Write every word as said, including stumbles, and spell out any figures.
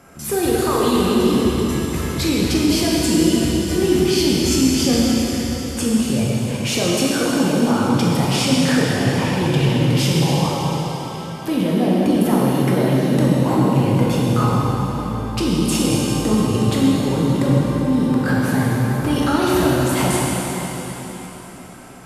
最后一名语，至臻升级，历世新生。今天，手机和互联网正在深刻地改变着人们的生活，为人们缔造了一个移动互联的天空。这一切都与中国移动密不可分。The iPhone has